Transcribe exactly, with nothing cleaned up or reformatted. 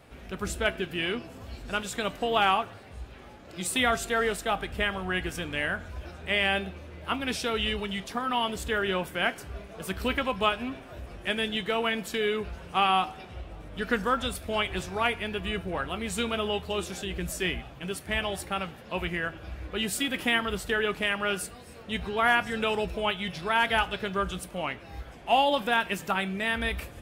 the perspective view, and I'm just going to pull out. You see our stereoscopic camera rig is in there, and I'm going to show you when you turn on the stereo effect. It's a click of a button, and then you go into uh, your convergence point is right in the viewport. Let me zoom in a little closer so you can see. And this panel's kind of over here. But you see the camera, the stereo cameras. You grab your nodal point, you drag out the convergence point. All of that is dynamic